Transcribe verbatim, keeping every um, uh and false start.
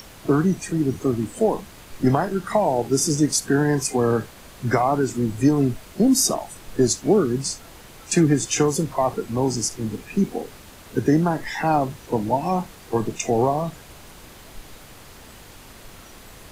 thirty-three to thirty-four. You might recall this is the experience where God is revealing himself, his words, to his chosen prophet Moses and the people, that they might have the law or the Torah